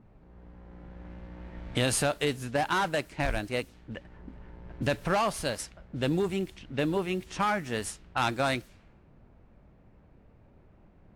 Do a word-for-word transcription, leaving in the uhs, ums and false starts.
Yeah, so it's the other current. Yeah, the, the process, the moving, the moving charges are going